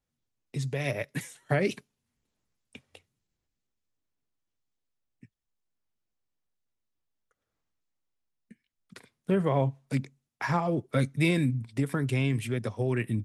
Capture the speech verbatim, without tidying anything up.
It's bad, right? First of all, like how like then different games you had to hold it in